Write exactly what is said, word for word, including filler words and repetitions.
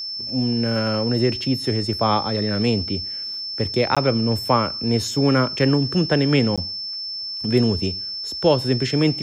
un, un esercizio che si fa agli allenamenti, perché Abraham non fa nessuna, cioè non punta nemmeno venuti, sposta semplicemente